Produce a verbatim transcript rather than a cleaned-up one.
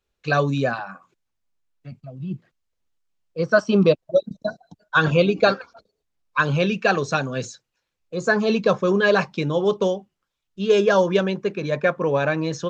Claudia, eh, Claudita, esa sinvergüenza, Angélica, Angélica Lozano, es. Esa Angélica fue una de las que no votó y ella obviamente quería que aprobaran eso